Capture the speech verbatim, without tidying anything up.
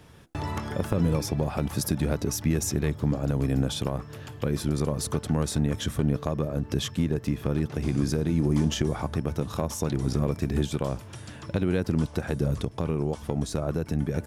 الثامنة صباحا في استديوهات اس بي اس إليكم عناوين النشرة. رئيس الوزراء سكوت موريسون يكشف النقاب عن تشكيلة فريقه الوزاري وينشئ حقيبة خاصة لوزارة الهجرة. الولايات المتحدة تقرر وقف مساعدات بأكثر